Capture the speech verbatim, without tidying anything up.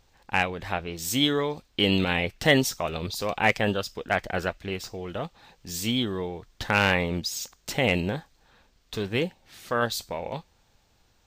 I would have a zero in my tens column. So I can just put that as a placeholder, zero times ten to the first power.